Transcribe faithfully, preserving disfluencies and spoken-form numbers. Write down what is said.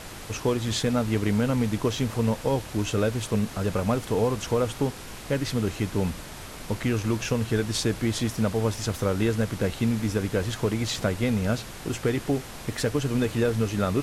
προσχώρηση σε ένα διευρυμένο αμυντικό σύμφωνο όκους, αλλά έθεσε τον αδιαπραγμάτευτο όρο της χώρας του για τη συμμετοχή του. Ο κ. Λούκσον χαιρέτησε επίσης την απόφαση της Αυστραλίας να επιταχύνει τις διαδικασίες χορήγησης ηθαγένειας για τους περίπου εξακόσιες εβδομήντα χιλιάδες Νεοζηλανδούς